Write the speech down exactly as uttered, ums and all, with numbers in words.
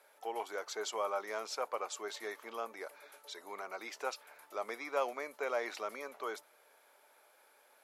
protocolos de acceso a la alianza para Suecia y Finlandia. Según analistas, la medida aumenta el aislamiento